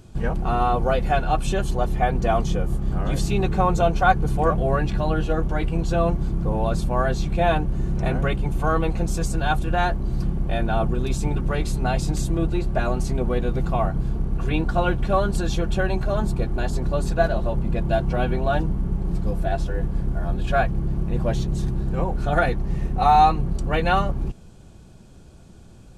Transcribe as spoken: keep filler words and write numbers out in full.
Yeah. Uh, right hand upshift, left hand downshift. Right. You've seen the cones on track before. Yeah. Orange colors are braking zone. Go as far as you can, All and right. braking firm and consistent after that, and uh, releasing the brakes nice and smoothly, balancing the weight of the car. Green colored cones as your turning cones. Get nice and close to that. It'll help you get that driving line to go faster around the track. Any questions? No. All right. Um, right now.